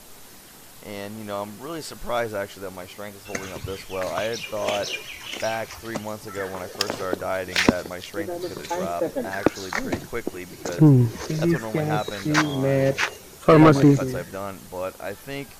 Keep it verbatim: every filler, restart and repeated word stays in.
And, you know, I'm really surprised, actually, that my strength is holding up this well. I had thought back three months ago when I first started dieting that my strength was going to drop actually pretty quickly, because that's what normally happens on pharmacy cuts I've done. But I think